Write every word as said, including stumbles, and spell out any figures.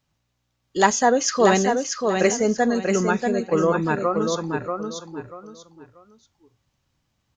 Las aves jóvenes, Las aves jóvenes presentan el plumaje de color marrón oscuro.